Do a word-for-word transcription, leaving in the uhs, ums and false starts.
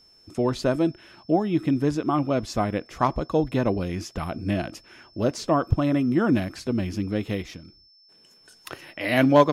four seven, or you can visit my website at tropical getaways dot net. Let's start planning your next amazing vacation. And welcome